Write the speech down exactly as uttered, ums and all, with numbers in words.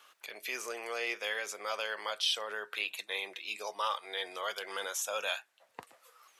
Confusingly, there is another, much shorter peak named Eagle Mountain in northern Minnesota.